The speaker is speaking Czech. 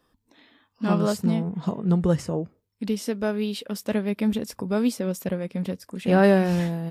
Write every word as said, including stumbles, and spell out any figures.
No vlastně noblesou. Když se bavíš o starověkém Řecku, baví se o starověkém Řecku, že? Jo, jo, jo.